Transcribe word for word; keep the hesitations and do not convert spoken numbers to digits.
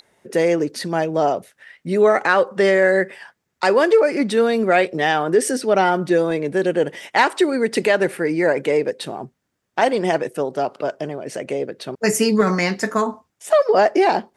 daily to my love. You are out there. I wonder what you're doing right now. And this is what I'm doing. And da, da, da. After we were together for a year, I gave it to him. I didn't have it filled up, but anyways, I gave it to him. Was he romantical? Somewhat, yeah.